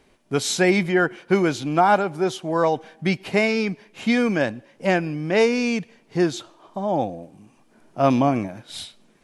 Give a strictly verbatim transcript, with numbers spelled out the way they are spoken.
The Savior, who is not of this world, became human and made His home among us.